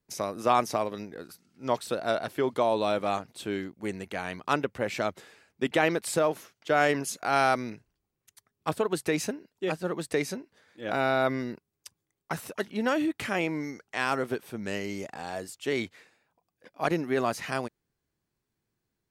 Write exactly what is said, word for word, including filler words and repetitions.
Zarn Sullivan knocks a, a field goal over to win the game under pressure. The game itself, James, um, I thought it was decent. Yeah. I thought it was decent. Yeah. Um, I th- you know who came out of it for me as, gee, I didn't realise how